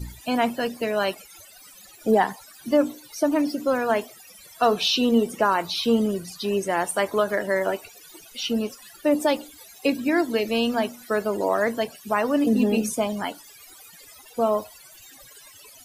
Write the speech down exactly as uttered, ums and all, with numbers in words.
And I feel like they're like, yeah, they're, sometimes people are like, oh, she needs God, she needs Jesus, like, look at her, like, she needs, but it's like, if you're living, like, for the Lord, like, why wouldn't mm-hmm. you be saying, like, well,